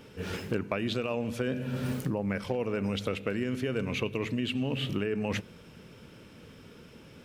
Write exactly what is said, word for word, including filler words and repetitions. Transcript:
El país de la ONCE, lo mejor de nuestra experiencia, de nosotros mismos, le hemos